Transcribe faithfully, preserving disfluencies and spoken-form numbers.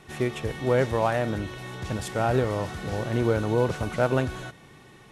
future, wherever I am in, in Australia or, or anywhere in the world if I'm travelling,